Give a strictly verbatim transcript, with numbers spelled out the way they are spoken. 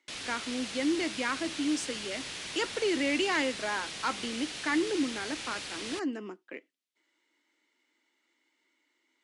எந்த தியாகத்தையும் செய்ய எப்படி ரெடி ஆயிடுறா அப்படின்னு கண்ணு முன்னால பார்த்தாங்க அந்த மக்கள்.